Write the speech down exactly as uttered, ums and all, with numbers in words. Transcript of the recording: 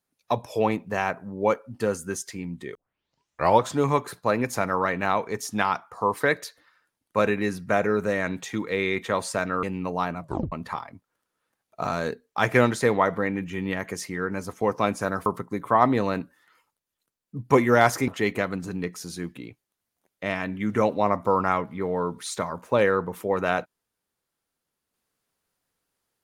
a point that what does this team do? Alex Newhook's playing at center right now. It's not perfect, but it is better than two A H L center in the lineup at one time. Uh, I can understand why Brandon Gignac is here and as a fourth line center, perfectly cromulent, but you're asking Jake Evans and Nick Suzuki, and you don't want to burn out your star player before that.